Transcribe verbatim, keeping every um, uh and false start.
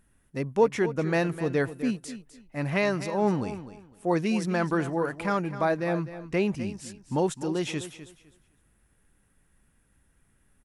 They butchered the men for their feet and hands only, for these members were accounted by them dainties, most delicious.